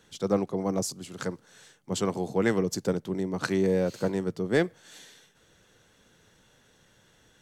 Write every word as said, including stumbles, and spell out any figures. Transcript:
השתדלנו כמובן לעשות בשבילכם מה שאנחנו יכולים, ולהוציא את הנתונים הכי עדכניים וטובים.